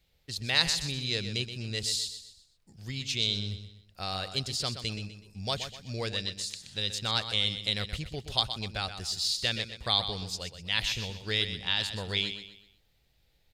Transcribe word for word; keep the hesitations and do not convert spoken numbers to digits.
is mass media making this region uh, into something much more than it's than it's not? And, and are people talking about the systemic problems like national grid and asthma rate